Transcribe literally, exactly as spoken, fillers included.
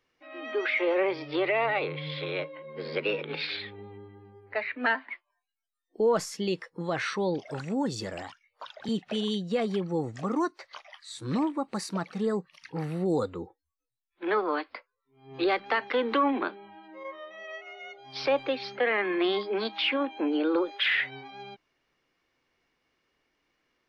Душераздирающее зрелище. Кошмар. Ослик вошел в озеро и, перейдя его вброд, снова посмотрел в воду. Ну вот, я так и думал. С этой стороны ничуть не лучше.